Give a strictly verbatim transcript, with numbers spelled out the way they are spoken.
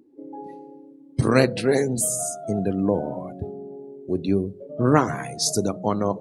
Brethren in the Lord, would you rise to the honor